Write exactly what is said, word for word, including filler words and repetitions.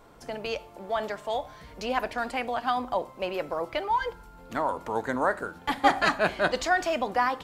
It's going to be wonderful. Do you have a turntable at home? Oh, maybe a broken one? No, a broken record. The turntable guy